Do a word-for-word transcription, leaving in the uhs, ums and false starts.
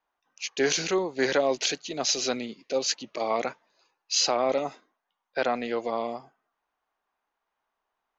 Čtyřhru vyhrál třetí nasazený italský pár Sara Erraniová.